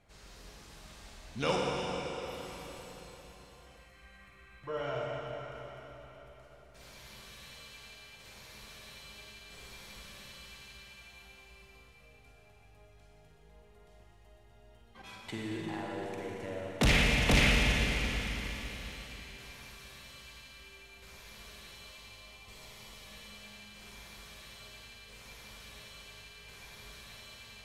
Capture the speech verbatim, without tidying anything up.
Nope. Bruh. Two hours later.